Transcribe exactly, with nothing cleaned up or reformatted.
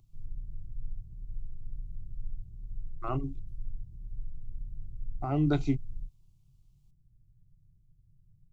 عن- عندك